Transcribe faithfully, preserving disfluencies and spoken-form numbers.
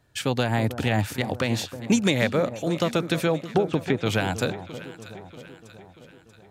Dus wilde hij het bedrijf ja, opeens niet meer hebben, omdat er te veel bots op Twitter zaten.